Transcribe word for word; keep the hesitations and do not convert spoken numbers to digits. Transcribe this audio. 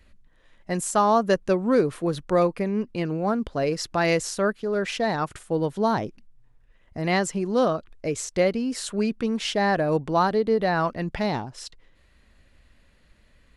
and saw that the roof was broken in one place by a circular shaft full of light. And as he looked, a steady, sweeping shadow blotted it out and passed.